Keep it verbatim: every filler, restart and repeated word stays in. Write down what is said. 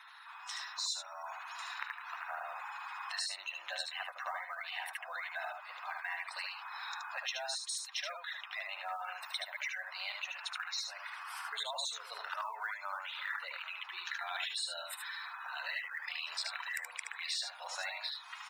So uh, this engine doesn't have a primer you have to worry about. It automatically adjusts the choke depending on the temperature of the engine. It's pretty slick. There's also a little O-ring on here that you need to be cautious of, uh, that it remains on there when you reassemble things.